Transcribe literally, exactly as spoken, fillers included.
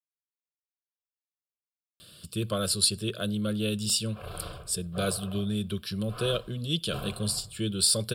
Par la société Animalia Édition. Cette base de données documentaire unique est constituée de centaines